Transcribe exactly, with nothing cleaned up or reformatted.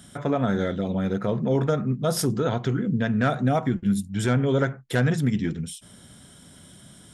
falan herhalde Almanya'da kaldın. Orada nasıldı hatırlıyor musun? Yani ne, ne yapıyordunuz? Düzenli olarak kendiniz mi gidiyordunuz?